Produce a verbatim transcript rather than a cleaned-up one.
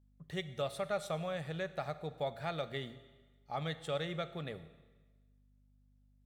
ଠିକ୍ ଦଶଟା ସମୟ ହେଲେ ତାହାକୁ ପଘା ଲଗେଇ ଆମେ ଚରେଇବାକୁ ନେଉ ।